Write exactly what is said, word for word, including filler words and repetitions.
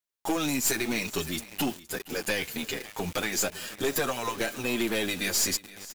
con l'inserimento di tutte le tecniche, compresa l'eterologa, nei livelli di assistenza.